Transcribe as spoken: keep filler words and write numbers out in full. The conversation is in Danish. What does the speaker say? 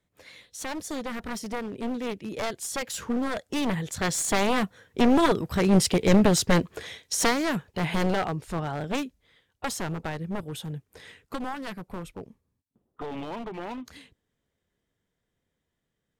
Samtidig har præsidenten indledt i alt seks hundrede og enoghalvtreds sager imod ukrainske embedsmænd. Sager, der handler om forræderi og samarbejde med russerne. Godmorgen, Jakob Korsbo. Godmorgen, godmorgen.